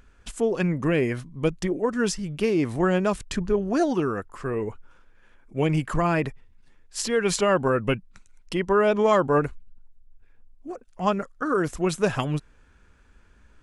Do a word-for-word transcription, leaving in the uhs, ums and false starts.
full and grave, but the orders he gave were enough to bewilder a crew. When he cried, "Steer to starboard, but keep her at larboard," what on earth was the helm's